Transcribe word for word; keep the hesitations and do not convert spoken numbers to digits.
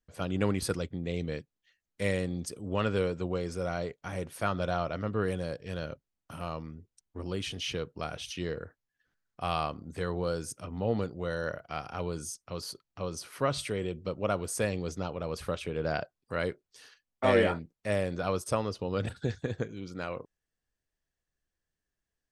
found, you know, when you said like name it, and one of the the ways that I I had found that out, I remember in a in a um relationship last year, um there was a moment where uh, I was I was I was frustrated, but what I was saying was not what I was frustrated at, right? Oh and, yeah. And I was telling this woman who's now